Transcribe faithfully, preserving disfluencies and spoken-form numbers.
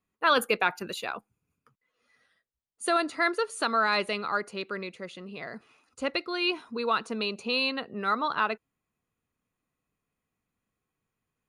Now let's get back to the show. So in terms of summarizing our taper nutrition here, typically we want to maintain normal adequate